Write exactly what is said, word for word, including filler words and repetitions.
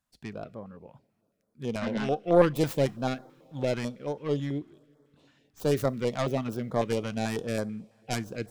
be that vulnerable, you know, mm-hmm. or, or just like not letting, or, or you say something. I was on a Zoom call the other night, and I, I